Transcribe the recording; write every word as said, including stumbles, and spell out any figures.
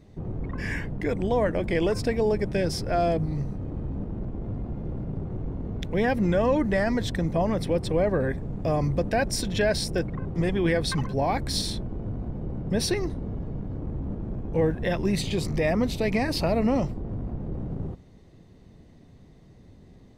Good Lord. Okay, let's take a look at this. Um, we have no damaged components whatsoever, um, but that suggests that maybe we have some blocks missing? Or at least just damaged, I guess? I don't know.